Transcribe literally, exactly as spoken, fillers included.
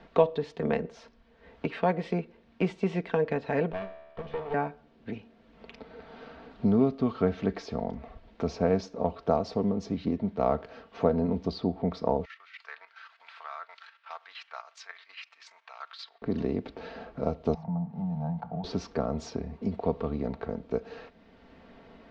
Gottes Demenz. Ich frage Sie, ist diese Krankheit heilbar? Und wenn ja, wie? Nur durch Reflexion. Das heißt, auch da soll man sich jeden Tag vor einen Untersuchungsausschuss stellen und fragen, habe ich tatsächlich diesen Tag so gelebt, dass man ihn in ein großes Ganze inkorporieren könnte.